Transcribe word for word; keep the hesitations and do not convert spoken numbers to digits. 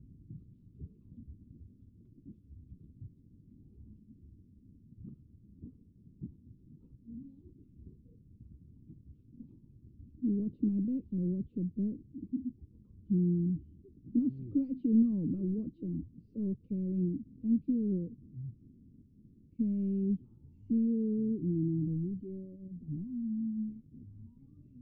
You watch my back, I watch your back. Mm. Not scratch, you know, but watch. Uh, so caring. Thank you. Okay. See you in another video. Bye-bye.